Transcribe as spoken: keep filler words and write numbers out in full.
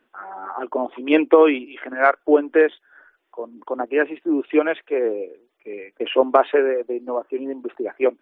a, al conocimiento y, y generar puentes con, con aquellas instituciones que, que, que son base de, de innovación y de investigación.